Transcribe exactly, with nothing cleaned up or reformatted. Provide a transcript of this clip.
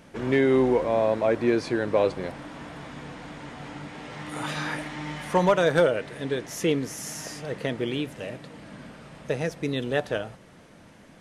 new um, ideas here in Bosnia? From what I heard, and it seems I can't believe that, there has been a letter